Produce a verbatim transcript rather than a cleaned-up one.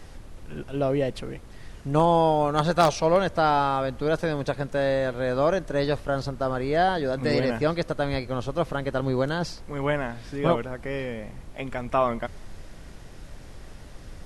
lo había hecho bien. No, no has estado solo en esta aventura, has tenido mucha gente alrededor, entre ellos Fran Santamaría, ayudante de dirección, que está también aquí con nosotros. Fran, ¿qué tal? Muy buenas. Muy buenas, sí, bueno, la verdad que encantado, encantado.